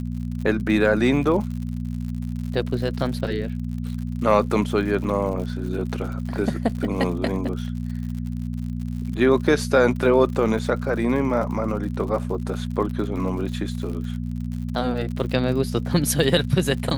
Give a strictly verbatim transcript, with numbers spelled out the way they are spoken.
Elvira Lindo. Te puse Tom Sawyer. No, Tom Sawyer no, ese es de otra, de unos gringos. Digo que está entre Botones Sacarino y Ma- Manolito Gafotas, porque son nombres chistosos. A mí, porque me gustó Tom Sawyer, puse Tom